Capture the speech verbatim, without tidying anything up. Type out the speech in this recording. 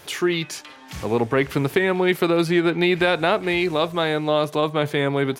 treat, a little break from the family for those of you that need that. Not me. Love my in-laws, love my family, but